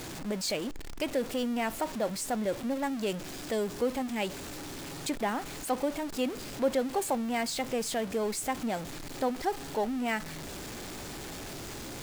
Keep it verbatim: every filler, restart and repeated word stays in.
binh sĩ kể từ khi Nga phát động xâm lược nước láng giềng từ cuối tháng hai. Trước đó, vào cuối tháng chín, Bộ trưởng Quốc phòng Nga Sergei Shoigu xác nhận tổn thất của Nga